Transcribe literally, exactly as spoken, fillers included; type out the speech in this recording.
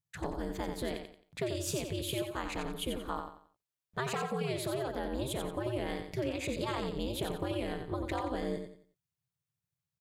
仇恨犯罪，这一切必须画上句号。马上呼吁所有的民选官员，特别是亚裔民选官员孟昭文。